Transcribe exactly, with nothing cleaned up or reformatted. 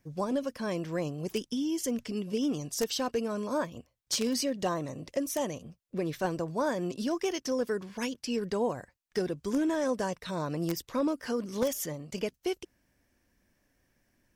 one-of-a-kind ring with the ease and convenience of shopping online. Choose your diamond and setting. When you find the one, you'll get it delivered right to your door. Go to Blue Nile dot com and use promo code LISTEN to get fifty